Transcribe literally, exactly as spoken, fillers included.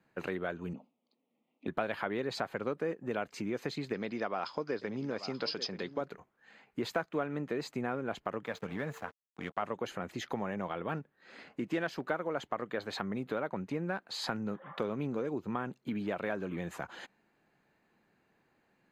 el rey Balduino. El padre Javier es sacerdote de la Archidiócesis de Mérida-Badajoz desde mil novecientos ochenta y cuatro y está actualmente destinado en las parroquias de Olivenza, cuyo párroco es Francisco Moreno Galván, y tiene a su cargo las parroquias de San Benito de la Contienda, Santo Domingo de Guzmán y Villarreal de Olivenza.